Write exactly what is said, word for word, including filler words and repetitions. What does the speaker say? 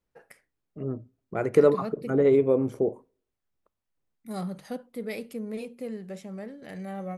مم. بعد كده بقى هتحط احط عليها ايه بقى من فوق؟ اه هتحط باقي كمية البشاميل، لان انا